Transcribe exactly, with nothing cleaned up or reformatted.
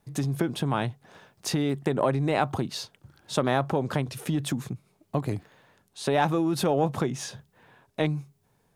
din film til mig til den ordinære pris, som er på omkring de fire tusind. Okay. Så jeg har været ude til overpris. Ikke?